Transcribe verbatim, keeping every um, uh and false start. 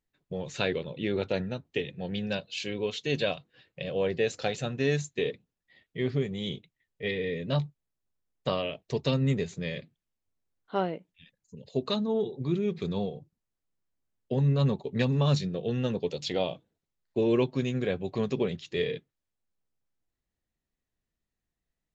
もう最後の夕方になって、もうみんな集合して、じゃあ、えー終わりです、解散ですっていうふうに、えーなった途端にですね、はい。その他のグループの女の子、ミャンマー人の女の子たちが、ご、ろくにんぐらい僕のところに来て、